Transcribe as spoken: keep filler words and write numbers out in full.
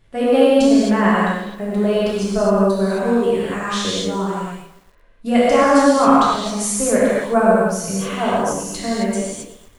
They made him mad, and laid his bones where holy ashes lie. Yet doubt not that his spirit grows in hell's eternity.